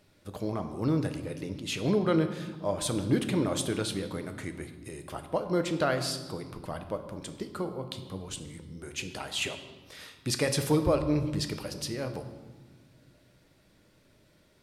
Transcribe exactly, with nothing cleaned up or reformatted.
kroner om måneden. Der ligger et link i shownoterne, og som noget nyt kan man også støtte os ved at gå ind og købe øh, Kvartibolt merchandise. Gå ind på kvartibolt punktum d k og kig på vores nye merchandise shop. Vi skal til fodbolden. Vi skal præsentere hvor